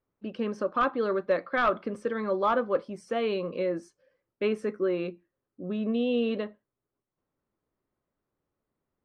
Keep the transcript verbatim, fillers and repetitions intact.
became so popular with that crowd, considering a lot of what he's saying is basically, we need